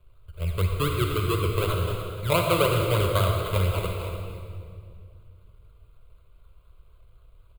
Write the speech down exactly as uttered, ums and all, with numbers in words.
and complete your position placement. Mark eleven twenty-five to twenty-six.